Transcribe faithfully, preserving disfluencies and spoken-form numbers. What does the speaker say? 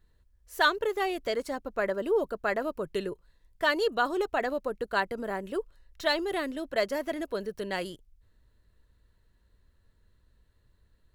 సాంప్రదాయ తెరచాప పడవలు ఒక పడవ పొట్టులు, కానీ బహుళ పడవ పొట్టు కాటమరాన్లు, ట్రైమరాన్లు ప్రజాదరణ పొందుతున్నాయి.